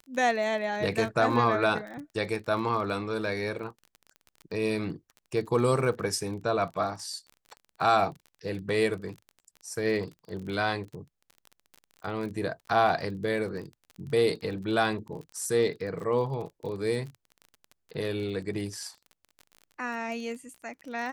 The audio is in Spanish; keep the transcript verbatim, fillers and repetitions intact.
Dale, dale, a ver, Ya que da- estamos hazme la habla- última. ya que estamos hablando de la guerra, em, ¿qué color representa la paz? A, el verde. C, el blanco. Ah, no, mentira. A, el verde. B, el blanco. C, el rojo. O D, el gris. Ay, ese está claro.